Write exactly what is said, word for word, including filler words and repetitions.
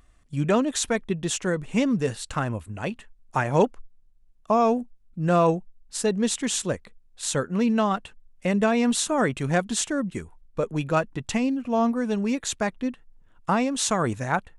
You don't expect to disturb him this time of night, I hope?" "Oh, no," said Mister Slick, "certainly not, and I am sorry to have disturbed you, but we got detained longer than we expected. I am sorry that,